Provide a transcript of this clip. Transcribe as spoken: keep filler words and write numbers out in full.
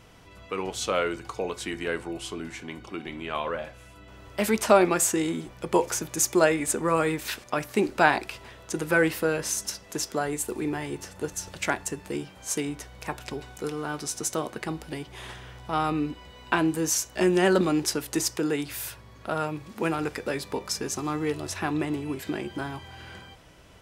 but also the quality of the overall solution, including the R F. Every time I see a box of displays arrive, I think back to the very first displays that we made that attracted the seed capital that allowed us to start the company. Um, and there's an element of disbelief um, when I look at those boxes and I realise how many we've made now.